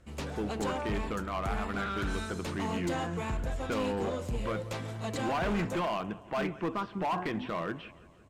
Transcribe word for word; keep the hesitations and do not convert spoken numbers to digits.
full four K or not. I haven't actually looked at the preview. So, but while he's gone, Spike puts Spock in charge,